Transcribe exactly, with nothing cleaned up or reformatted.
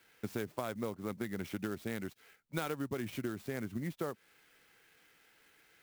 I say five mil because I'm thinking of Shedeur Sanders. Not everybody's Shedeur Sanders. When you start